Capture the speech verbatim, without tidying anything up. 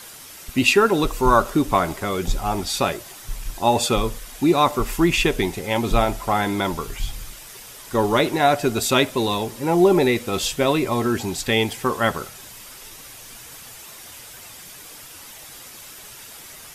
Be sure to look for our coupon codes on the site. Also, we offer free shipping to Amazon Prime members. Go right now to the site below and eliminate those smelly odors and stains forever.